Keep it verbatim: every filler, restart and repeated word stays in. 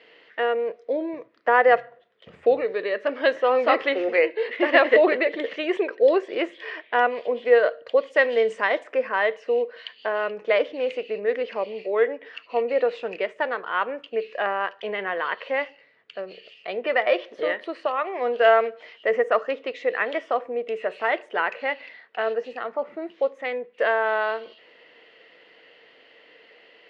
Ähm, um da der Vogel, würde ich jetzt einmal sagen, Sag wirklich, Vogel. da der Vogel wirklich riesengroß ist ähm, und wir trotzdem den Salzgehalt so ähm, gleichmäßig wie möglich haben wollen, haben wir das schon gestern am Abend mit äh, in einer Lake ähm, eingeweicht sozusagen. Yeah. Und ähm, das ist jetzt auch richtig schön angesoffen mit dieser Salzlake. Ähm, das ist einfach fünf Prozent äh,